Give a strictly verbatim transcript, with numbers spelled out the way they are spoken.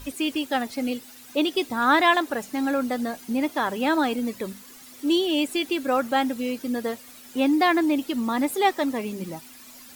I C T കണക്ഷനിൽ എനിക്ക് ധാരാളം പ്രശ്നങ്ങളുണ്ടെന്ന് നിനക്ക് അറിയാമായിരുന്നിട്ടും നീ എ സി ടി ബ്രോഡ്ബാൻഡ് ഉപയോഗിക്കുന്നത് എന്താണെന്ന് എനിക്ക് മനസ്സിലാക്കാൻ കഴിയുന്നില്ല.